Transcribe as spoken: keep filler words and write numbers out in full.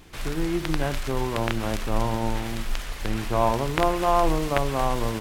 The reason that so long I don't sing la la la la la la la.